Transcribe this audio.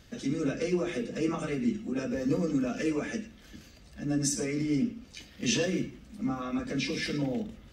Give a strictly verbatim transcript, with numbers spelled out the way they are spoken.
حكيمي ولا اي واحد اي مغربي ولا بنون ولا اي واحد، انا بالنسبه لي جاي ما ما كنشوفش انه